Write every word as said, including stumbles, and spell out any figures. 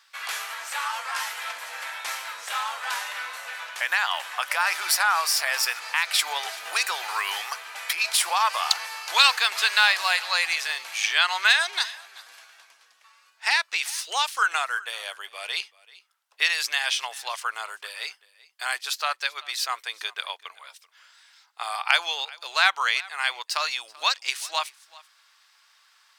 And now, a guy whose house has an actual wiggle room, Pete Schwaba. Welcome to Nightlight, ladies and gentlemen. Happy Fluffernutter Day, everybody. It is National Fluffernutter Day, and I just thought that would be something good to open with. Uh, I will elaborate, and I will tell you what a fluff...